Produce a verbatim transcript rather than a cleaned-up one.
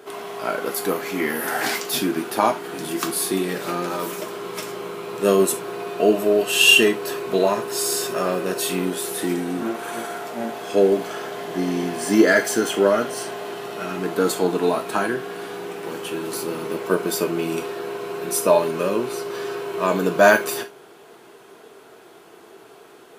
Alright, let's go here to the top. As you can see, uh, those oval shaped blocks uh, that's used to hold the Z-axis rods. Um, it does hold it a lot tighter, which is uh, the purpose of me installing those. Um, in the back,